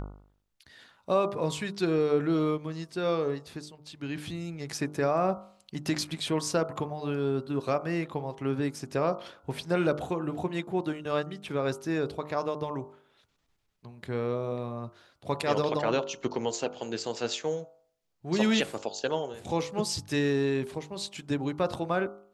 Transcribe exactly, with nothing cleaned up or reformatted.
Hop, ensuite, euh, le moniteur, euh, il te fait son petit briefing, et cetera. Il t'explique sur le sable comment de, de ramer, comment te lever, et cetera. Au final, la pro- le premier cours de une heure et demie, tu vas rester euh, trois quarts d'heure dans l'eau. Donc, euh, trois Et quarts en d'heure trois dans quarts l'eau. d'heure, tu peux commencer à prendre des sensations. Oui, oui, Sortir, pas forcément, mais. franchement, si t'es... franchement, si tu te débrouilles pas trop mal.